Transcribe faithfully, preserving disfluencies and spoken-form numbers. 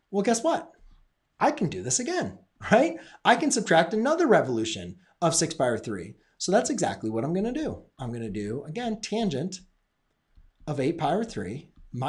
Well, guess what? I can do this again, right? I can subtract another revolution of six pi over three. So that's exactly what I'm going to do. I'm going to do, again, tangent of eight pi over three